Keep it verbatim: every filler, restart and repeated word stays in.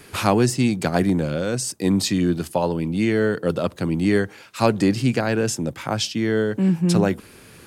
How is he guiding us into the following year or the upcoming year? How did he guide us in the past year mm-hmm. to like